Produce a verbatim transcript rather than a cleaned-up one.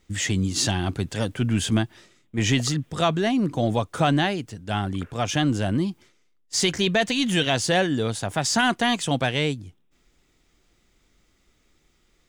finissant, un peu très, tout doucement. Mais j'ai dit, le problème qu'on va connaître dans les prochaines années, c'est que les batteries Duracell, là, ça fait cent ans qu'ils sont pareilles.